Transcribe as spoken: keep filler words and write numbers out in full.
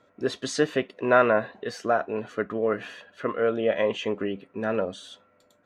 The specific "nana" is Latin for dwarf, from earlier Ancient Greek "nanos".